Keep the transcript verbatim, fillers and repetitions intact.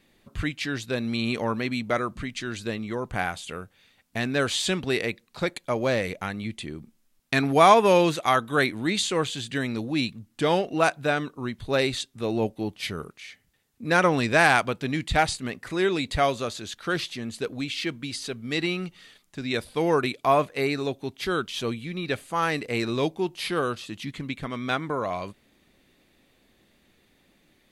preachers than me, or maybe better preachers than your pastor, and they're simply a click away on YouTube. And while those are great resources during the week, don't let them replace the local church. Not only that, but the New Testament clearly tells us as Christians that we should be submitting to the authority of a local church. So you need to find a local church that you can become a member of.